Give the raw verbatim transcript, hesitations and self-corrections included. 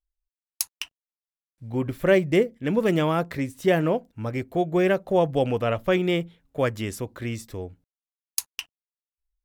Good Friday nĩ mũthenya wa Kristiano magĩkũngũĩra kwambwo mũtharaba-inĩ kwa Jesu Kristo.